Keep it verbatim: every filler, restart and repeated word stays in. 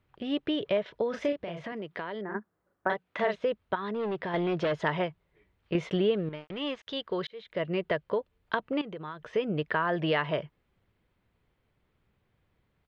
E P F O से पैसा निकालना पत्थर से पानी निकालने जैसा है, इसलिए मैंने इसकी कोशिश करने तक को अपने दिमाग से निकाल दिया है।